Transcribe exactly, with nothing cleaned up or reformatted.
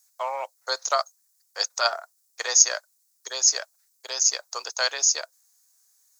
Oh, Petra, está Grecia, Grecia, Grecia. ¿Dónde está Grecia?